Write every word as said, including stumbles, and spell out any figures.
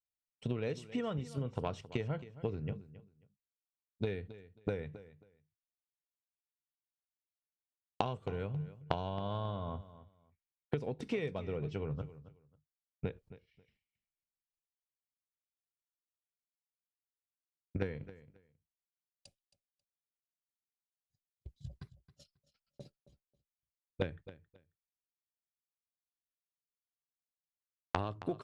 저도 레시피만 있으면 다 맛있게 하거든요. 네, 네. 아, 그래요? 아, 그래서 어떻게 만들어야 되죠, 그러면? 네, 네. 네. 아, 꼭